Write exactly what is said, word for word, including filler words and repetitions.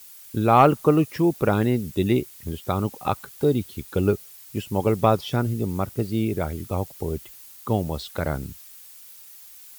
لال قلعہ چھُ پرانہِ دِلہِ ہندوستانُک اکھ تٲریخی قلعہ یُس مغل بادشاہن ہٕنٛدِ مرکزی رہائش گاہٕک پٲٹھۍ کٲم اوس کران۔